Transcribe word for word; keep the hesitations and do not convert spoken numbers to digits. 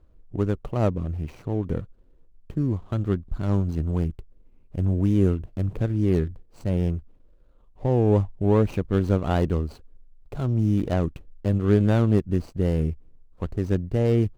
with a club on his shoulder, two hundred pounds in weight, and wheeled and careered, saying, "Ho, worshippers of idols, come ye out, and renown it this day, for 'tis a day